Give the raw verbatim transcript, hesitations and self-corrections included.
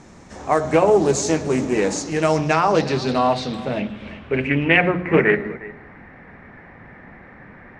Our goal is simply this. You know, knowledge is an awesome thing, but if you never put it